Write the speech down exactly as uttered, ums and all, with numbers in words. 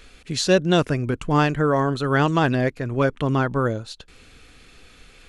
She said nothing but twined her arms around my neck and wept on my breast.